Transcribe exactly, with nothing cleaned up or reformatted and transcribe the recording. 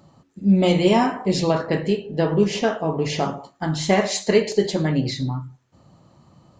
Medea és l'arquetip de bruixa o bruixot, amb certs trets de xamanisme.